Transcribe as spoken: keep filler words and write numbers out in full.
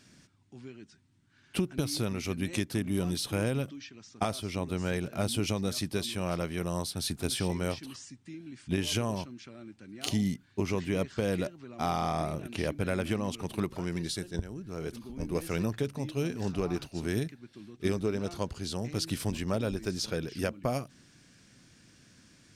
Toute personne aujourd'hui qui est élue en Israël a ce genre de mail, a ce genre d'incitation à la violence, incitation au meurtre. Les gens qui aujourd'hui appellent à, qui appellent à la violence contre le Premier ministre Netanyahou doivent être, on doit faire une enquête contre eux, on doit les trouver et on doit les mettre en prison parce qu'ils font du mal à l'État d'Israël. Il n'y a pas